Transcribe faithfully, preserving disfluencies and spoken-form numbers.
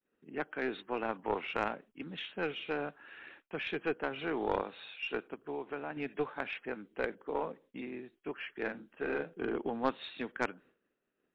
jaka jest wola Boża. I myślę, że to się wydarzyło, że to było wylanie Ducha Świętego i Duch Święty umocnił kardynała